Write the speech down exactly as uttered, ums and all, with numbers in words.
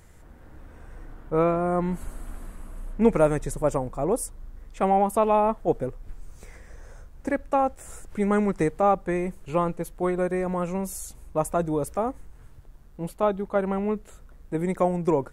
Uh, nu prea aveam ce să faci la un Kalos și am avansat la Opel. Treptat, prin mai multe etape, jante, spoilere, am ajuns la stadiul ăsta. Un stadiu care mai mult devine ca un drog.